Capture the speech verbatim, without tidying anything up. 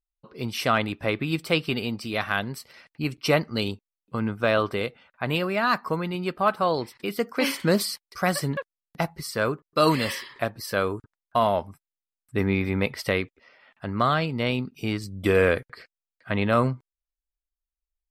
in shiny paper. You've taken it into your hands. You've gently unveiled it. And here we are, coming in your podholes. It's a Christmas present episode, bonus episode of the Movie Mixtape. And my name is Dirk. And you know,